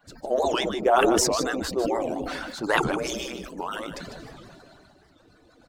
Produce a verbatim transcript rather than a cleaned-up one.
It's only God the Son into the world, so that we might